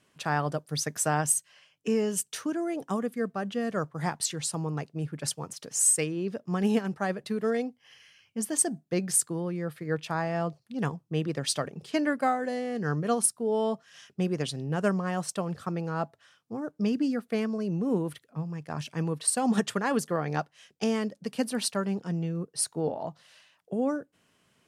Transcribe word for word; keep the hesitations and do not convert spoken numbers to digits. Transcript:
child up for success. Is tutoring out of your budget, or perhaps you're someone like me who just wants to save money on private tutoring? Is this a big school year for your child? You know, maybe they're starting kindergarten or middle school. Maybe there's another milestone coming up. Or maybe your family moved. Oh my gosh, I moved so much when I was growing up, and the kids are starting a new school. Or